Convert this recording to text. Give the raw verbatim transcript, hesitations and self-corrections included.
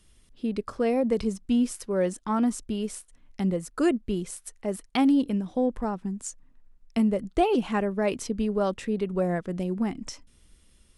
He declared that his beasts were as honest beasts and as good beasts as any in the whole province, and that they had a right to be well treated wherever they went.